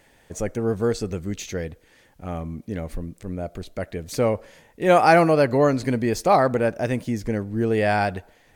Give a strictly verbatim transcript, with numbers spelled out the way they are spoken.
It's like the reverse of the Vooch trade, um, you know, from, from that perspective. So, you know, I don't know that Goran's going to be a star, but I, I think he's going to really add